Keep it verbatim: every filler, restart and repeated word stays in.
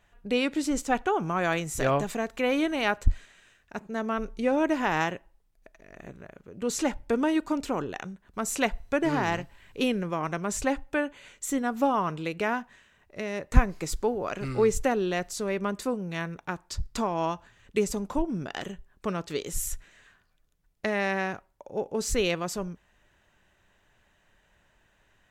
Det är ju precis tvärtom har jag insett. Ja. Därför att grejen är att, att när man gör det här, då släpper man ju kontrollen. Man släpper det här mm. invanda, man släpper sina vanliga eh, tankespår. Mm. Och istället så är man tvungen att ta det som kommer på något vis. Eh, och, och se vad som...